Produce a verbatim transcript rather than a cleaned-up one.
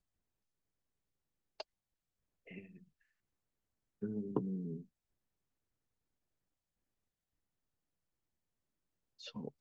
えー、うん、そう。